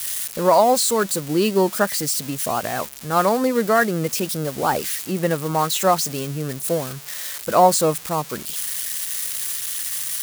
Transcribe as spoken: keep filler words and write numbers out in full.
There were all sorts of legal cruxes to be thought out, not only regarding the taking of life, even of a monstrosity in human form, but also of property.